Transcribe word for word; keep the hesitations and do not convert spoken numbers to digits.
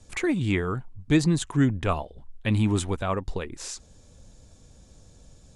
After a year, business grew dull, and he was without a place.